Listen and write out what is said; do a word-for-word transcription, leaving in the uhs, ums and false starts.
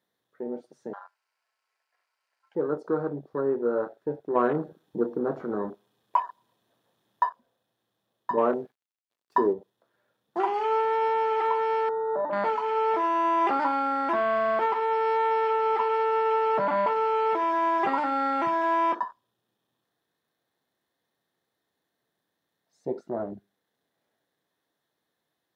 pretty much the same. Okay, let's go ahead and play the fifth line with the metronome. One, two. Sixth line.